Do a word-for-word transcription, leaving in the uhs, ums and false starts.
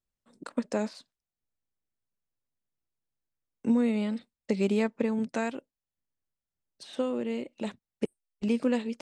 ¿Cómo estás? Muy bien. Te quería preguntar sobre las películas, ¿viste?